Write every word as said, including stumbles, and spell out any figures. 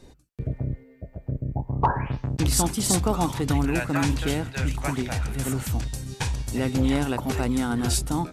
Il sentit son corps entrer dans l'eau comme une pierre, puis couler vers le fond. La lumière l'accompagna un instant,